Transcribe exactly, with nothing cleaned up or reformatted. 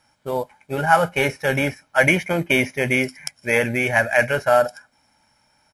So you will have a case studies, additional case studies where we have addressed our